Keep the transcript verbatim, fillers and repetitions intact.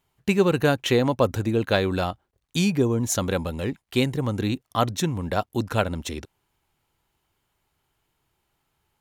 പട്ടികവർഗ ക്ഷേമ പദ്ധതികൾക്കായുള്ള ഇ ഗവേൺസ് സംരംഭങ്ങൾ കേന്ദ്രമന്ത്രി അർജുൻ മുണ്ട ഉദ്ഘാടനം ചെയ്തു